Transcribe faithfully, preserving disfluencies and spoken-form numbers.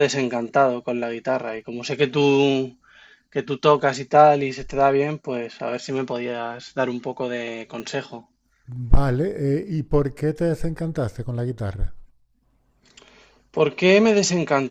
desencantado con la guitarra y como sé que tú que tú tocas y tal y se te da bien, pues a ver si me podías dar un poco de consejo. Vale, eh, ¿y por qué te desencantaste con la guitarra? ¿Por qué me desencantó?